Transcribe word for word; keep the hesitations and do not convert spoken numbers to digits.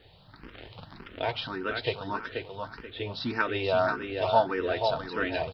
Actually, let's Actually, take a look. Take a look. So you can see how the, uh, the, uh, the hallway lights up. It's very nice.